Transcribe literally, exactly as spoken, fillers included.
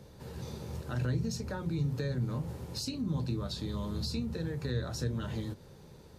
A raíz de ese cambio interno, sin motivación, sin tener que hacer una agenda,